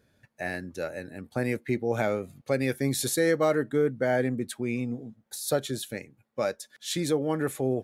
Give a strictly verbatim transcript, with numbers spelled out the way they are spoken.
And, uh, and and plenty of people have plenty of things to say about her, good, bad, in between, such as fame. But she's a wonderful